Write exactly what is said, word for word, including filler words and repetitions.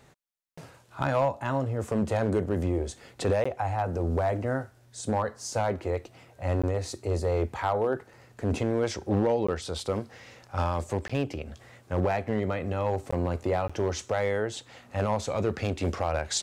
Hi all, Alan here from Damn Good Reviews. Today I have the Wagner Smart Sidekick, and this is a powered continuous roller system uh, for painting. Now Wagner you might know from like the outdoor sprayers and also other painting products.